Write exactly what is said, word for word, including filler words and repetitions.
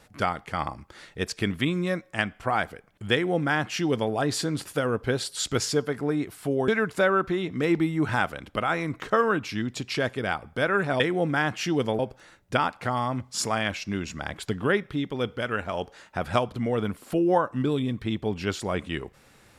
dot com. It's convenient and private. They will match you with a licensed therapist specifically for considered therapy. Maybe you haven't, but I encourage you to check it out. BetterHelp, they will match you with a dot com slash Newsmax. The great people at BetterHelp have helped more than four million people just like you.